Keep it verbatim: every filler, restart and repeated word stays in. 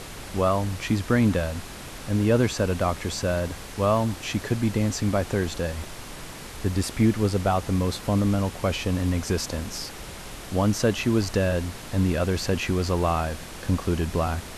Well, she's brain dead. And the other set of doctors said, well, she could be dancing by Thursday. The dispute was about the most fundamental question in existence. One said she was dead, and the other said she was alive, concluded Black.